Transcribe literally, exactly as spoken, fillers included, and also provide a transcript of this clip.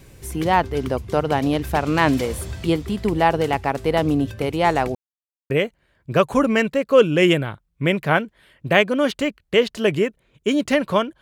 del doctor Daniel Fernández y el titular de la cartera ministerial रे गाखुड़ मेंते को लैयना मेनखान diagnostic test लगिद ᱤᱧ ᱴᱷᱮᱱ ᱠᱷᱚᱱ